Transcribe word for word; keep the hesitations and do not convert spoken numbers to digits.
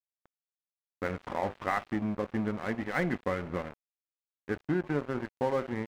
Seine Frau fragt ihn, was ihm denn eigentlich eingefallen sei. Jetzt fühlte er sich vorläufig